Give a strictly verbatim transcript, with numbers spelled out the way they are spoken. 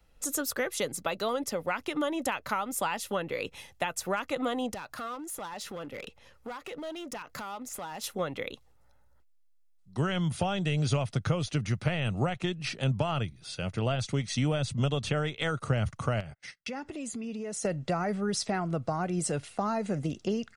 to subscriptions by going to rocketmoney.com slash Wondery. That's rocketmoney.com slash Wondery. rocketmoney.com slash Wondery. Grim findings off the coast of Japan, wreckage and bodies after last week's U S military aircraft crash. Japanese media said divers found the bodies of five of the eight